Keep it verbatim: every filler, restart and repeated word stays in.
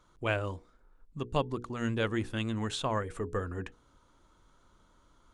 Well, the public learned everything and were sorry for Bernard.